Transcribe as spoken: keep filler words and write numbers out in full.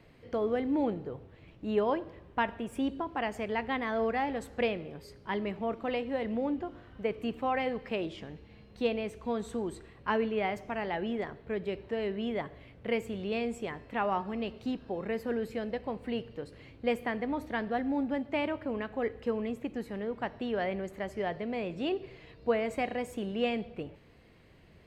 todo el mundo y hoy participa para ser la ganadora de los premios al mejor colegio del mundo de T cuatro Education, quienes con sus habilidades para la vida, proyecto de vida, resiliencia, trabajo en equipo, resolución de conflictos, le están demostrando al mundo entero que una, que una institución educativa de nuestra ciudad de Medellín puede ser resiliente,